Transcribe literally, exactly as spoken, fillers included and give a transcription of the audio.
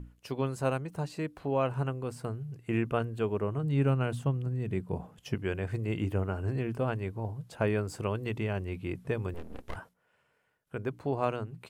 죽은 사람이 다시 부활하는 것은 일반적으로는 일어날 수 없는 일이고 주변에 흔히 일어나는 일도 아니고 자연스러운 일이 아니기 때문입니다. 그런데 부활은